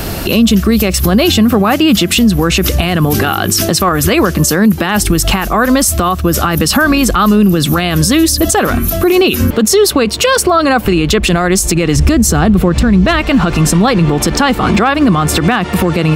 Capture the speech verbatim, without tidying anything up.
The ancient Greek explanation for why the Egyptians worshipped animal gods. As far as they were concerned, Bast was cat Artemis, Thoth was ibis Hermes, Amun was ram Zeus, et cetera. Pretty neat. But Zeus waits just long enough for the Egyptian artists to get his good side before turning back and hucking some lightning bolts at Typhon, driving the monster back before getting